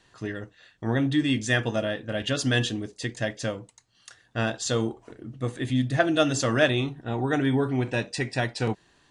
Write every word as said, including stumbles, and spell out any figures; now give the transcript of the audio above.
clearer. And we're going to do the example that I that I just mentioned with tic-tac-toe. Uh, so if you haven't done this already, uh, we're going to be working with that tic-tac-toe